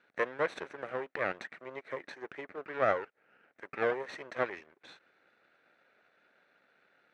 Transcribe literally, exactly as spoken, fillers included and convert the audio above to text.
Then most of them hurried down to communicate to the people below the glorious intelligence.